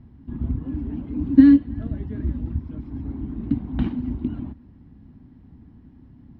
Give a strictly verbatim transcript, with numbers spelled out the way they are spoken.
Set.